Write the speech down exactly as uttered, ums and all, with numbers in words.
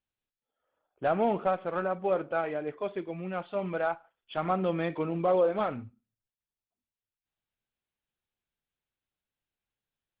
La monja cerró la puerta y alejóse como una sombra, llamándome con un vago ademán.